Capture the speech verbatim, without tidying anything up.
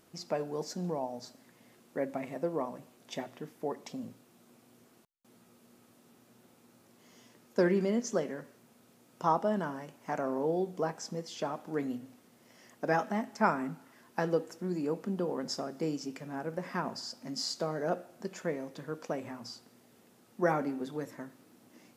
by Wilson Rawls. Read by Heather Raleigh. Chapter fourteen. Thirty minutes later, Papa and I had our old blacksmith shop ringing. About that time, I looked through the open door and saw Daisy come out of the house and start up the trail to her playhouse. Rowdy was with her.